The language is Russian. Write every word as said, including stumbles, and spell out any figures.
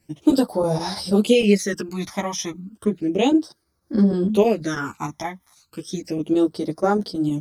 Ну, такое. Окей, если это будет хороший, крупный бренд, Мгм. то да. А так какие-то вот мелкие рекламки не.